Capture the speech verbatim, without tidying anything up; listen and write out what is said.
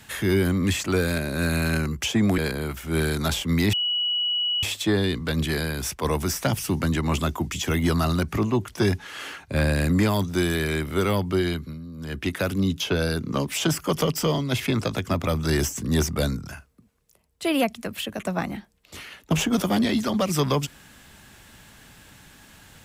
myślę, przyjmuje w naszym mieście. Będzie sporo wystawców, będzie można kupić regionalne produkty, miody, wyroby piekarnicze, no wszystko to, co na święta tak naprawdę jest niezbędne. Czyli jakie to przygotowania? No przygotowania idą bardzo dobrze.